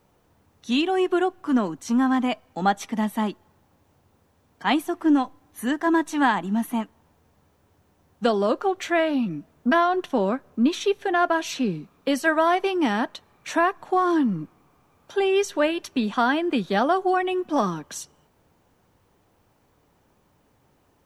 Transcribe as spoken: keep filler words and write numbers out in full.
黄色いブロックの内側でお待ちください。快速の通過待ちはありません。The local train bound for Nishifunabashi is arriving at track one. Please wait behind the yellow warning blocks.